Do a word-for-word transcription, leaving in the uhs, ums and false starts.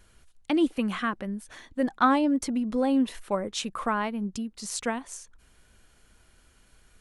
"Anything happens, then I am to be blamed for it," she cried in deep distress.